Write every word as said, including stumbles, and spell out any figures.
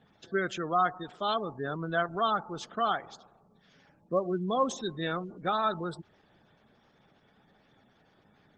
spiritual rock that followed them, and that rock was Christ. But with most of them, God was